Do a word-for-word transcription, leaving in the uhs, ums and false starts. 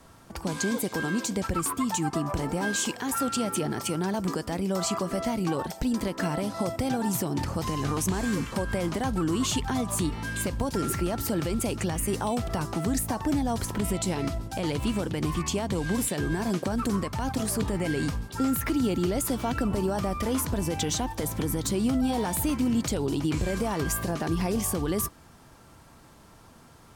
Cu agenți economici de prestigiu din Predeal și Asociația Națională a Bucătarilor și Cofetarilor, printre care Hotel Orizont, Hotel Rozmarin, Hotel Dragului și alții. Se pot înscrie absolvenții ai clasei a opta cu vârsta până la optsprezece ani. Elevii vor beneficia de o bursă lunară în cuantum de patru sute de lei. Înscrierile se fac în perioada treisprezece șaptesprezece iunie la sediul liceului din Predeal, strada Mihail Săulescu,